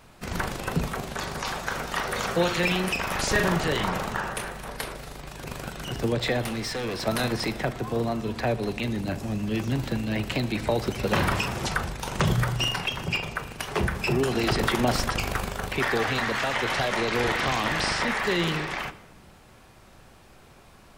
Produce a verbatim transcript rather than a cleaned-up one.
fourteen seventeen. I have to watch out on his service. I noticed he tucked the ball under the table again in that one movement, and he can be faulted for that. The rule is that you must keep your hand above the table at all times. fifteen